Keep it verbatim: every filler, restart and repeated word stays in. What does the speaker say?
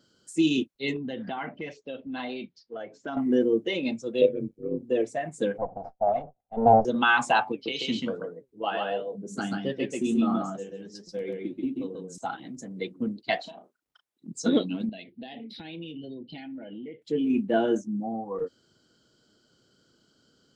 see in the darkest of night, like some little thing. And so they've improved their sensor. And there's a mass application for it. While the scientific C MOS, there's just very few people in science and they couldn't catch up. And so, you know, like that tiny little camera literally does more